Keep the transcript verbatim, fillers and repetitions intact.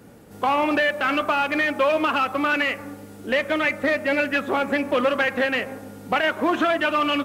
कौम दे तन भाग ने, दो महात्मा ने, लेकिन इत्थे जनरल जसवंत सिंह भुल्लर बैठे ने, बड़े खुश होए जदों उन्होंने